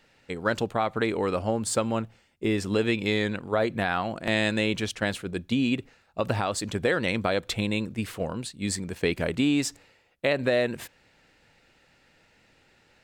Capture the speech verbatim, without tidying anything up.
a rental property or the home someone is living in right now, and they just transfer the deed of the house into their name by obtaining the forms using the fake I Ds, and then